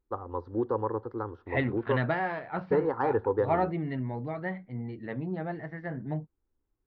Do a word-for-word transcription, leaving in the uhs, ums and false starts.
تطلع مظبوطه، مره تطلع مش حلو. انا مظبوطه. بقى تاني اصلا عارف هو بيعمل ايه. غرضي من الموضوع ده ان لامين يامال اساسا ممكن